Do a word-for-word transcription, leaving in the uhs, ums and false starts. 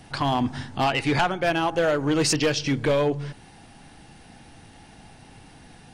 com. Uh, if you haven't been out there, I really suggest you go.